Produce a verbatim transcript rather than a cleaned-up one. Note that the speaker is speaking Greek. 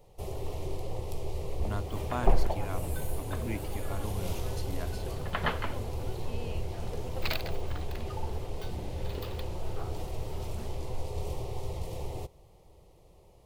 «Να το πάρεις, κυρά μου», αποκρίθηκε χαρούμενος ο βασιλιάς.